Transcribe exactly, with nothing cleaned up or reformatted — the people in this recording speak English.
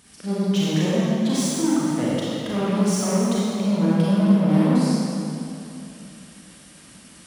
Little children, just think of it, twelve years old and working on your nose.